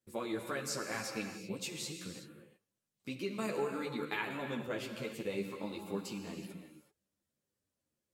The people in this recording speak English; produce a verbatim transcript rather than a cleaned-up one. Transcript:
If all your friends start asking, what's your secret? Begin by ordering your at-home impression kit today for only fourteen ninety-five.